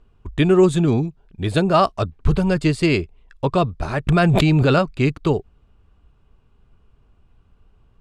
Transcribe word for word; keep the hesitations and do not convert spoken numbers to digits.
పుట్టినరోజును నిజంగా అద్భుతంగా చేసే ఒక బ్యాట్మ్యాన్ థీమ్ గల కేక్తో.